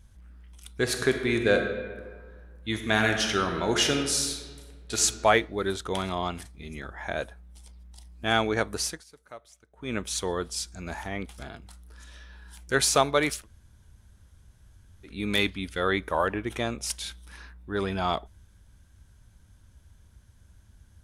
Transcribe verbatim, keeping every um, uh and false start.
This could be that you've managed your emotions despite what is going on in your head. Now we have the Six of Cups, the Queen of Swords, and the Hanged Man. There's somebody that you may be very guarded against, really not